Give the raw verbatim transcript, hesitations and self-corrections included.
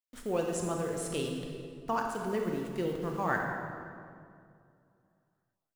Before this mother escaped, thoughts of liberty filled her heart.